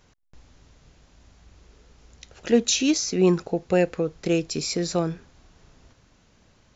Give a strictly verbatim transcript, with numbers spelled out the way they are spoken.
включи свинку пеппу третий сезон